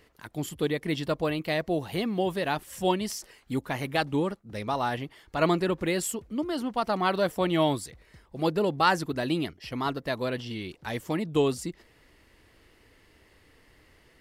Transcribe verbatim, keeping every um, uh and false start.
A consultoria acredita, porém, que a Apple removerá fones e o carregador da embalagem para manter o preço no mesmo patamar do iPhone onze. O modelo básico da linha, chamado até agora de iPhone doze,